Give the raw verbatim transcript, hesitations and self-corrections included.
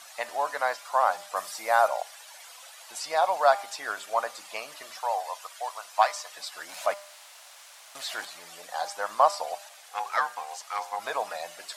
and organized crime from Seattle. The Seattle racketeers wanted to gain control of the Portland vice industry by using the Teamsters Union as their muscle, and Airbuds as the middleman between